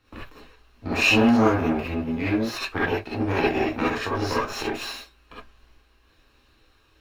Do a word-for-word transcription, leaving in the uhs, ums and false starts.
Machine learning can be used to predict and mitigate natural disasters.